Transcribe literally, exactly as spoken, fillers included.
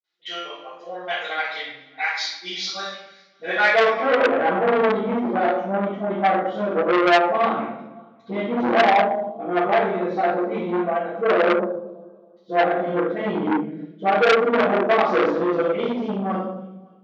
do a format that I can access easily, and then I go through it. I'm only going to use about twenty, twenty-five percent of the data I find. Can't use it all. I'm not writing an encyclopedia, I'm writing a throw, so I can entertain you. So I go through the whole process. It is an eighteen month